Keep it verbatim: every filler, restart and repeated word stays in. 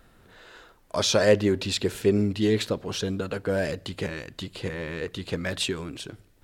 Og så er det jo, de skal finde de ekstra procenter, der gør, at de kan, de kan, de kan matche Odense.